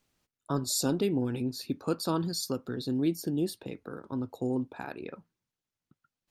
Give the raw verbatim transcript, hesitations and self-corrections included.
On Sunday mornings he puts on his slippers and reads the newspaper on the cold patio.